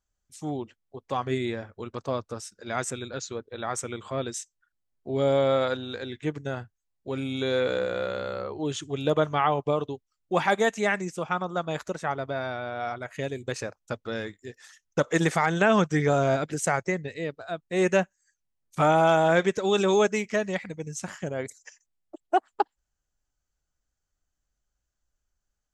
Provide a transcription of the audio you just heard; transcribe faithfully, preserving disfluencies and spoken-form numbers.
الفول والطعمية والبطاطس، العسل الأسود، العسل الخالص، والجبنة، وال وش- واللبن معاه برضه، وحاجات يعني سبحان الله ما يخطرش على على خيال البشر. طب طب اللي فعلناه دي قبل ساعتين ايه بقى- ايه ده؟ فبتقول هو دي كان احنا بنسخن.